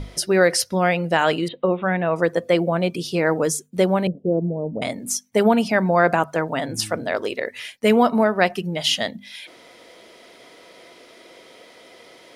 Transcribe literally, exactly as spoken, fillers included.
So we were exploring values over and over that they wanted to hear was they want to hear more wins. They want to hear more about their wins from their leader. They want more recognition.